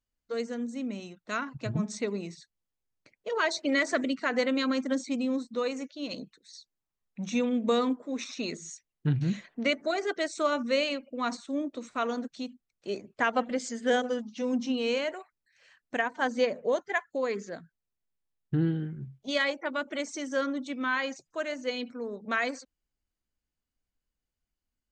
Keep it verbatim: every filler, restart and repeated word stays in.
dois anos e meio, tá? Que Uhum. aconteceu isso. Eu acho que nessa brincadeira minha mãe transferiu uns dois mil e quinhentos de um banco X. Uhum. Depois a pessoa veio com o assunto falando que estava precisando de um dinheiro para fazer outra coisa. Hum. E aí estava precisando de mais, por exemplo, mais